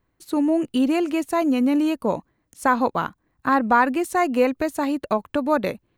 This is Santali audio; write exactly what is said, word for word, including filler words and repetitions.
ᱥᱩᱢᱩᱝ ᱤᱨᱟᱹᱞ ᱜᱮᱥᱟᱭ ᱧᱮᱧᱮᱞᱤᱭᱟᱹ ᱠᱚ ᱥᱟᱦᱚᱵᱼᱟ ᱟᱨ ᱵᱟᱨᱜᱮᱥᱟᱭ ᱜᱮᱞᱯᱮ ᱥᱟᱹᱦᱤᱛ ᱚᱠᱴᱳᱵᱚᱨ ᱨᱮ